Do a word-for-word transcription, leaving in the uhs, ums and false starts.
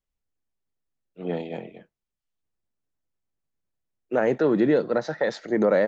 Iya iya iya. Nah itu, jadi aku ngerasa kayak seperti Doraemon